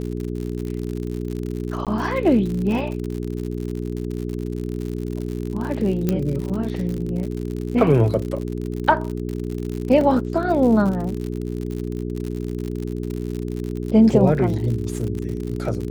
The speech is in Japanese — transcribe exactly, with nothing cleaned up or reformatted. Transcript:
とある家とある家とある家多分分かった。あえ分かんない全然分かんない。とある家に住んでいる家族